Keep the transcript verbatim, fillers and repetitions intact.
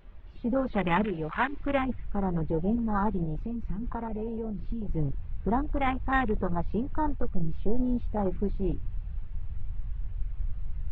指導者であるヨハン・クライフからの助言もあり、にせんさんからゼロよんシーズン、フランク・ライカールトが新監督に就任した エフシー